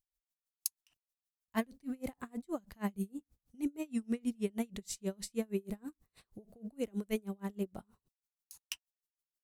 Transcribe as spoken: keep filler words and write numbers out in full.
Aruti wĩra a Jua Kali nĩ meyumĩririe na indo ciao cia wĩra gũkũngũĩra mũthenya wa Labour.